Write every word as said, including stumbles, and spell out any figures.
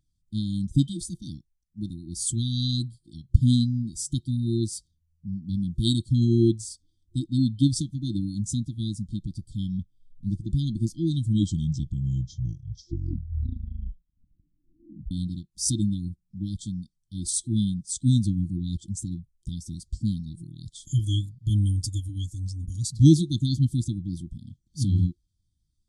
and he gives stuff out, whether it was swag, a pin, stickers, maybe beta codes. They, they would give stuff away. They were incentivizing people to come and look at the panel because all that information ends up in the internet. We ended up sitting there watching a screen, screens of Overwatch instead of downstairs playing Overwatch. Have they been known to give away things in the past? Blizzard, like, that was my first ever Blizzard panel. So, mm-hmm.